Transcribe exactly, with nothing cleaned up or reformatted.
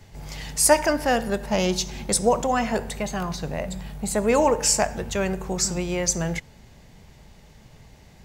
Second third of the page is what do I hope to get out of it? He said we all accept that during the course of a year's mentoring